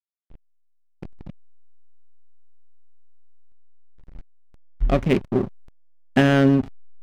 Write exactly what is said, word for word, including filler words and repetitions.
Okay, cool. And